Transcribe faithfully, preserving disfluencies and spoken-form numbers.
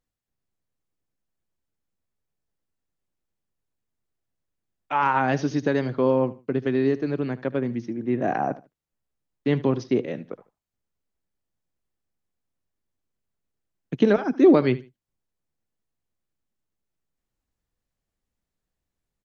Ah, eso sí estaría mejor. Preferiría tener una capa de invisibilidad. Cien por ciento. ¿A quién le va? ¿A ti o a mí?